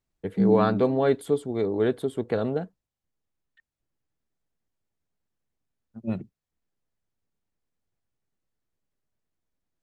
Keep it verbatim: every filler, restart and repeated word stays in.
في- هو عندهم مم. وايت صوص و- وريد صوص والكلام ده. مم.